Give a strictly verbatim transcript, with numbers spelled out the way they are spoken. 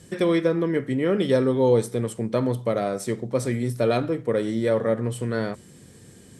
Te voy dando mi opinión y ya luego este, nos juntamos para si ocupas seguir instalando y por ahí ahorrarnos una